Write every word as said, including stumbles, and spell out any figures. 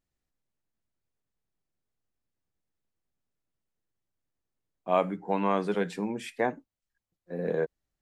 Abi konu hazır açılmışken